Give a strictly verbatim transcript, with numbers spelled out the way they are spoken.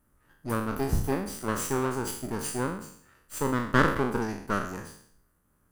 i al mateix temps les seues aspiracions són en part contradictòries.